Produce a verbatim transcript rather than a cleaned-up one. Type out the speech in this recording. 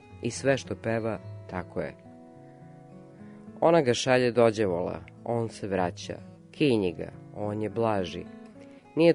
i sve što peva, tako je. Ona ga šalje dođevola, on se vraća, kinji ga, on je blaži. Nije